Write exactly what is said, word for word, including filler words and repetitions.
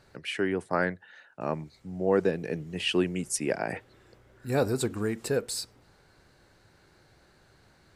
I'm sure you'll find um, more than initially meets the eye. Yeah, those are great tips.